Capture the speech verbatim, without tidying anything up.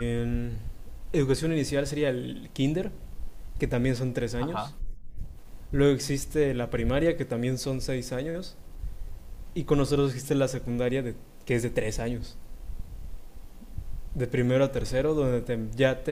En educación inicial sería el kinder, que también son tres Ajá. años. Luego existe la primaria, que también son seis años. Y con nosotros existe la secundaria, de, que es de tres años. De primero a tercero, donde te- ya te